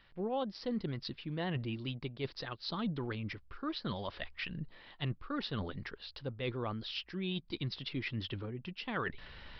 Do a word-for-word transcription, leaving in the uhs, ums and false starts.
broad sentiments of humanity lead to gifts outside the range of personal affection and personal interest, to the beggar on the street, to institutions devoted to charity.